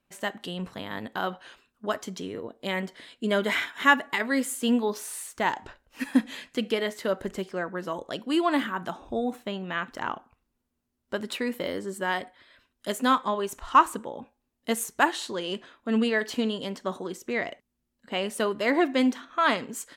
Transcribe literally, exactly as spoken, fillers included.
step game plan of what to do, and, you know, to have every single step to get us to a particular result. Like, we want to have the whole thing mapped out. But the truth is, is that it's not always possible, especially when we are tuning into the Holy Spirit. Okay, so there have been times